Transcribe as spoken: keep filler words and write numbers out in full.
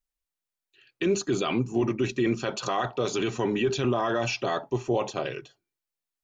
Insgesamt wurde durch den Vertrag das reformierte Lager stark bevorteilt.